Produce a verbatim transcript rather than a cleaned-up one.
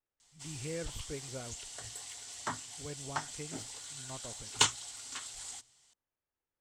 the hair springs out when one thinks not of it.